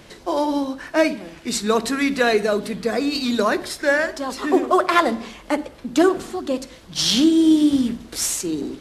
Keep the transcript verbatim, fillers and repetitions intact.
Oh, hey, it's lottery day, though, today. He likes that. He does. Oh, oh, Alan, uh, don't forget Jeepsy.